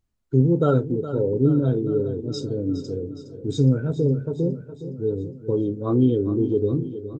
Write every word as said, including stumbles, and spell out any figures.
그보다 그 더 어린 나이에 사실은 이제 우승을 하고, 하고, 그 거의 왕위에 오르게 된